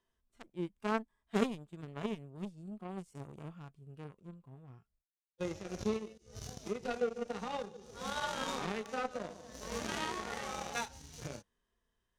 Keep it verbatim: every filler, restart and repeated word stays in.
七月間喺原住民委員會演講嘅時候，有下邊嘅錄音講話。對上次主席你好，係揸咗。